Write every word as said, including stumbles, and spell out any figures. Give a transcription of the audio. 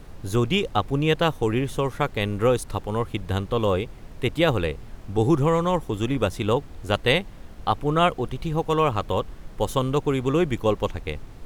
যদি আপুনি এটা শৰীৰচৰ্চা কেন্দ্ৰ স্থাপনৰ সিদ্ধান্ত লয়, তেতিয়াহ'লে বহু ধৰণৰ সঁজুলি বাছি লওক যাতে আপোনাৰ অতিথিসকলৰ হাতত পচন্দ কৰিবলৈ বিকল্প থাকে।